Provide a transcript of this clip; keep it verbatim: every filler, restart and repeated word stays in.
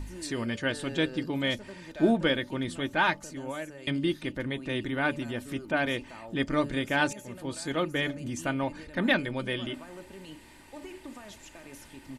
cioè soggetti come Uber con i suoi taxi o Airbnb che permette ai privati di affittare le proprie case come fossero alberghi, stanno cambiando i modelli.